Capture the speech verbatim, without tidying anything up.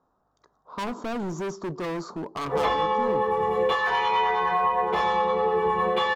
How fair is this to those who are hardworking?